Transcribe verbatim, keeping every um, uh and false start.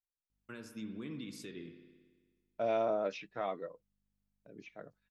Known as the Windy City? Uh, Chicago. That'd be Chicago.